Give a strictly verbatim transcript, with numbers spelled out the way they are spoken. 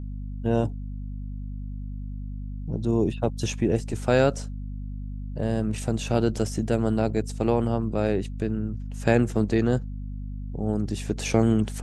Ja, also ich habe das Spiel echt gefeiert. Ähm, ich fand es schade, dass die Denver Nuggets verloren haben, weil ich bin Fan von denen und ich würde schon